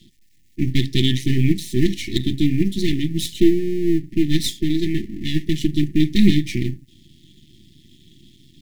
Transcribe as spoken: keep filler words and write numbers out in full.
impactaria de forma muito forte é que eu tenho muitos amigos que eu converso com eles a maior parte do tempo pela internet, né?